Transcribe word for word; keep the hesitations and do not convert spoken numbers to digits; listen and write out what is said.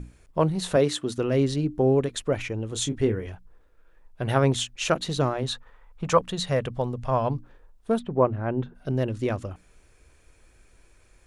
On his face was the lazy, bored expression of a superior, and having shut his eyes, he dropped his head upon the palm, first of one hand and then of the other.